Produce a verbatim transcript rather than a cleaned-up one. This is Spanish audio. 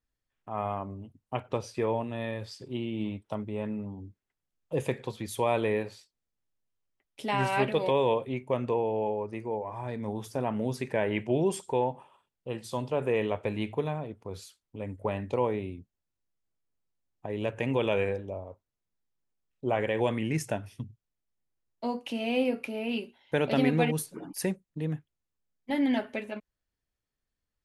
am, actuaciones y también efectos visuales. Disfruto Claro. todo y cuando digo, ay, me gusta la música y busco el soundtrack de la película y pues la encuentro y ahí la tengo, la de la, la agrego a mi lista. Ok, ok. Pero Oye, me también me parece. gusta, sí, dime. No, no, no, perdón.